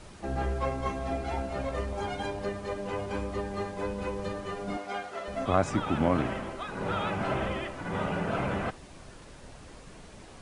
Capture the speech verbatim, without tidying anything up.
Classico Mole.